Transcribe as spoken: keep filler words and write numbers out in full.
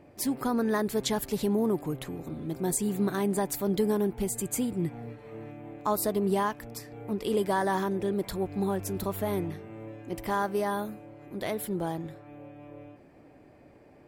Dazu kommen landwirtschaftliche Monokulturen mit massivem Einsatz von Düngern und Pestiziden. Außerdem Jagd und illegaler Handel mit Tropenholz und Trophäen, mit Kaviar und Elfenbein.